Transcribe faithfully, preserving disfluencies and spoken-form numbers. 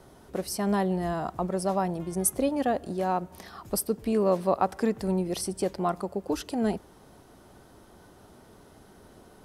Профессиональное образование бизнес-тренера я поступила в открытый университет Марка Кукушкина.